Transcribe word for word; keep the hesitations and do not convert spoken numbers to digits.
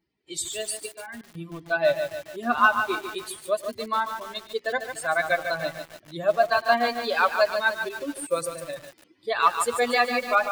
Stress के कारण भी होता है। यह आपके एक स्वस्थ दिमाग होने की तरफ इशारा करता है। यह बताता है कि आपका दिमाग बिल्कुल स्वस्थ है। क्या आपसे पहले आगे बात